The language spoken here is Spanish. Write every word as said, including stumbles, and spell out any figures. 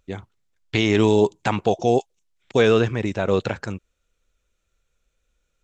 ¿ya? Pero tampoco puedo desmeritar otras canciones.